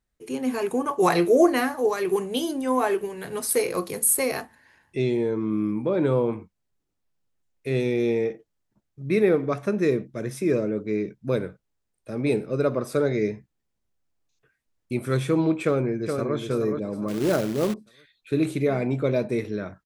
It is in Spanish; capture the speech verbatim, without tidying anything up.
¿Tienes alguno? O alguna, o algún niño, alguna, no sé, o quien sea. Em, bueno, eh, viene bastante parecido a lo que, bueno, también otra persona que influyó mucho en el desarrollo de la humanidad, ¿no? Yo elegiría a Nikola Tesla.